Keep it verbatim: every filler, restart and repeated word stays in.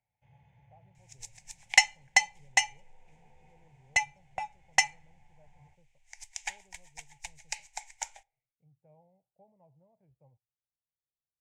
Então, como nós não acreditamos